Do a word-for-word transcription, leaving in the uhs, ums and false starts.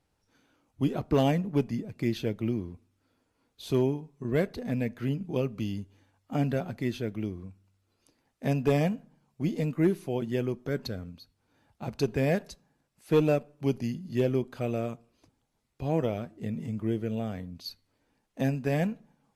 We applied with the acacia glue, so red and green will be under acacia glue. And then we engrave for yellow patterns. After that, fill up with the yellow color powder in engraving lines. And then